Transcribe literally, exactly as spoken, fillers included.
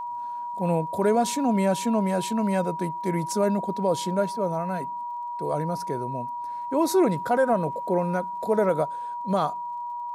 このこれは主の宮、主の宮、主の宮だと言っている偽りの言葉を信頼してはならないとありますけれども、要するに彼らの心の中、彼らがまあ